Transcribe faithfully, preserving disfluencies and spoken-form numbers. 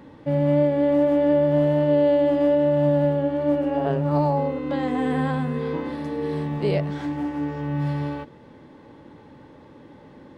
Oh man. Yeah.